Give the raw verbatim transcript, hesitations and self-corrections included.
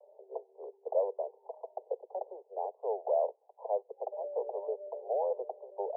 leads to its development. But the country's natural wealth has the potential to lift more of its people